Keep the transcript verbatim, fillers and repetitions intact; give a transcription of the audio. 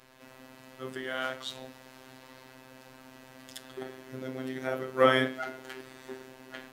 of the axle. And then when you have it right,